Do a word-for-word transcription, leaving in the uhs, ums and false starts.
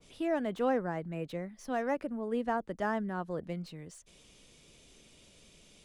Here on a joyride, Major, so I reckon we'll leave out the dime novel adventures.